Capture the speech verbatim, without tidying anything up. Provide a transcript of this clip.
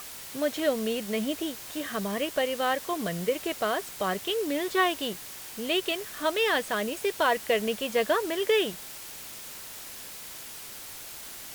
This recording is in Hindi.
मुझे उम्मीद नहीं थी कि हमारे परिवार को मंदिर के पास पार्किंग मिल जाएगी, लेकिन हमें आसानी से पार्क करने की जगह मिल गई।